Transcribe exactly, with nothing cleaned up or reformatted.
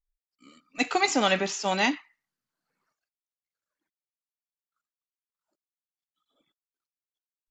E come sono le persone?